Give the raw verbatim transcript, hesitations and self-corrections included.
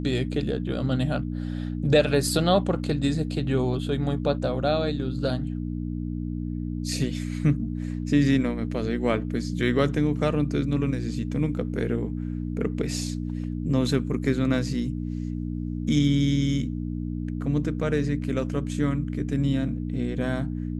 pide que le ayude a manejar. De resto no, porque él dice que yo soy muy pata brava y los daño. Sí, sí, sí, no, me pasa igual. Pues yo igual tengo carro, entonces no lo necesito nunca, pero, pero pues no sé por qué son así. ¿Y cómo te parece que la otra opción que tenían era